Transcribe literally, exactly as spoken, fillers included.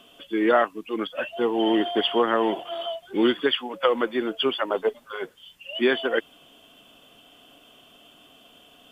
يعرفوا تونس اكثر ويكتشفوها ويكتشفوا تو مدينه سوسه مازالت ياسر